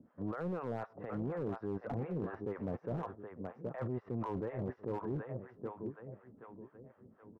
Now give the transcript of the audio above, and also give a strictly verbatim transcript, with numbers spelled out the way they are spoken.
learned in the last ten years is I need to save myself. Every single day I still do.